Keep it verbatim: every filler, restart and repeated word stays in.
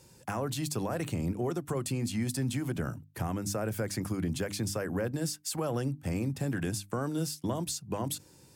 Allergies to lidocaine or the proteins used in Juvederm. Common side effects include injection site redness, swelling, pain, tenderness, firmness, lumps, bumps,